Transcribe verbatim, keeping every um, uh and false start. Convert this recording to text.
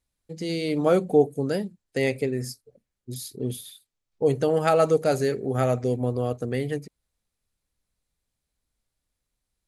A gente moe o coco, né? Tem aqueles. Os, os- Ou então o ralador caseiro, o ralador manual também, a gente.